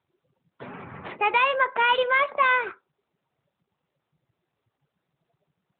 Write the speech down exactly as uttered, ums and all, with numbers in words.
ただいま帰りました。